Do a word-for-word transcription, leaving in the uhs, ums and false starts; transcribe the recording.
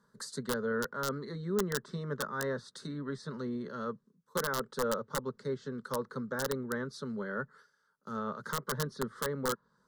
together. Um, you and your team at the I S T recently uh, put out uh, a publication called Combating Ransomware, uh, a comprehensive framework